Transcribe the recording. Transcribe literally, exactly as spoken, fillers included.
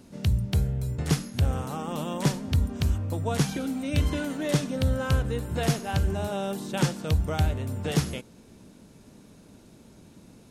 No, but what you need to realize is that our love shines so bright and then